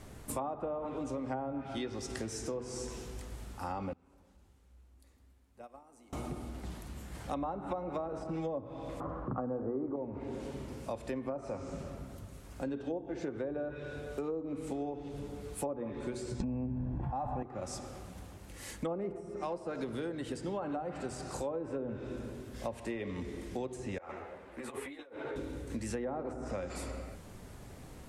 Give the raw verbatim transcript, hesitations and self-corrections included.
Vater und unserem Herrn Jesus Christus. Amen. Da war sie. Am Anfang war es nur eine Regung auf dem Wasser, eine tropische Welle irgendwo vor den Küsten Afrikas. Noch nichts Außergewöhnliches, nur ein leichtes Kräuseln auf dem Ozean, wie so viele in dieser Jahreszeit.